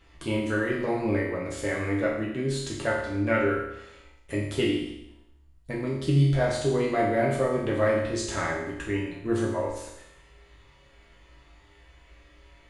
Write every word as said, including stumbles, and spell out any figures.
became very lonely when the family got reduced to Captain Nutter and Kitty. And when Kitty passed away, my grandfather divided his time between Rivermouth